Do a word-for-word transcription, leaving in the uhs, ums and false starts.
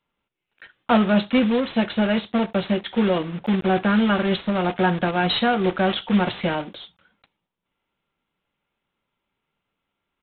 Al vestíbul s'accedeix pel passeig Colom, completant la resta de la planta baixa locals comercials.